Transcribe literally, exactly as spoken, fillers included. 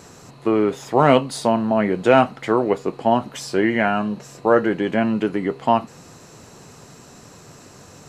the threads on my adapter with epoxy and threaded it into the epoxy.